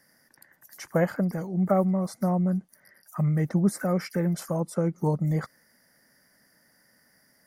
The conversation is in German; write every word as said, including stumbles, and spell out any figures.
Entsprechend der Umbaumaßnahmen am Medusa-Ausstellungsfahrzeug wurden nicht